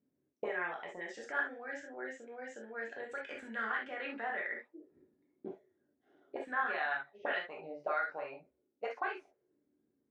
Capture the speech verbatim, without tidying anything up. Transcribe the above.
in our lives, and it's just gotten worse and worse and worse and worse, and it's like, it's not getting better. It's not. Yeah, I'm trying to think historically. It's quite